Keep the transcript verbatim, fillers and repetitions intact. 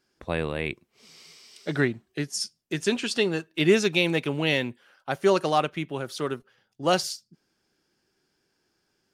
play late. Agreed. It's it's interesting that it is a game they can win. I feel like a lot of people have sort of less